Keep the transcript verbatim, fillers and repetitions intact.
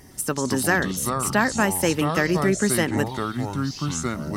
Dessert. Start by saving thirty-three percent with thirty-three percent with